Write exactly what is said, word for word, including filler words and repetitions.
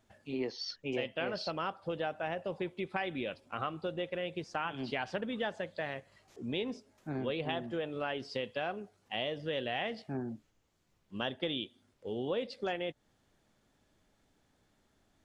yes, Saturn yes. समाप्त हो जाता है तो पचपन इयर्स, हम तो देख रहे हैं कि साठ छियासठ भी जा सकता है। Means we have to analyse Saturn as well as mercury, which planet